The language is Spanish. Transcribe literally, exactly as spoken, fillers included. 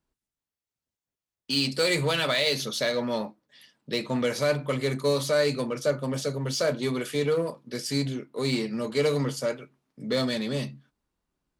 Y Tori es buena para eso, o sea, como de conversar cualquier cosa y conversar, conversar, conversar. Yo prefiero decir, oye, no quiero conversar, veo mi anime.